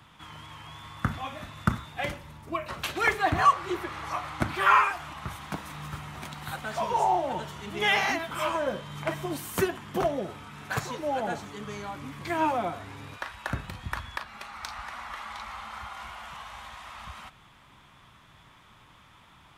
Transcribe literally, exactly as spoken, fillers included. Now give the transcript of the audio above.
Okay. Hey, where, where's the help defense? Oh, God! I thought she was, oh, I yeah, God. That's so simple. I thought, she, I thought she was N B A all defense. God.